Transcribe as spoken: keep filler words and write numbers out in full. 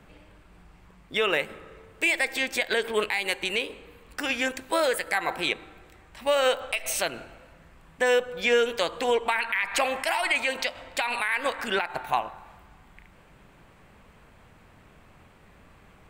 vô lệ biết ta chưa chạy lời luôn ai là tí ní cứ dương thơ sẽ cầm một hiệp thơ action tớp dương tổ tuôn ban à trong cái để dương trong bán nó cứ là tập hợp